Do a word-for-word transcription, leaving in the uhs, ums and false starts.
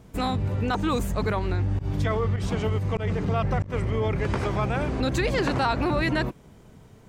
No, na plus ogromny. Chciałybyście, żeby w kolejnych latach też były organizowane? No oczywiście, że tak, no bo jednak